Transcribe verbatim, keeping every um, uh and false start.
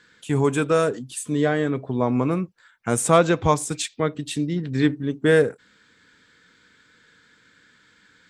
Ki hoca da ikisini yan yana kullanmanın yani sadece pasta çıkmak için değil, dribling ve